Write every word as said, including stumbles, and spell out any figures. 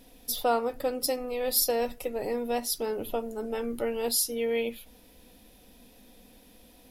This forms a continuous circular investment from the membranous urethra.